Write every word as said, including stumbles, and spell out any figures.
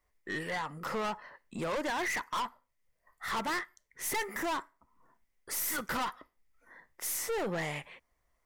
两颗有点少，好吧，三颗，四颗。刺猬